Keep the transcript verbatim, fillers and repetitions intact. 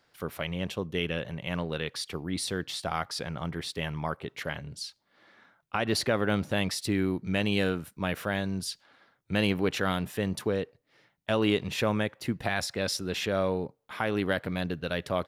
for financial data and analytics to research stocks and understand market trends. I discovered him thanks to many of my friends, many of which are on FinTwit. Elliot and Shomek, two past guests of the show, highly recommended that I talk